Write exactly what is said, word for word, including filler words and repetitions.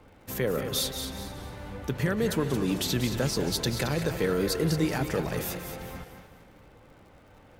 Pharaohs. The pyramids were believed to be vessels to guide the pharaohs into the afterlife.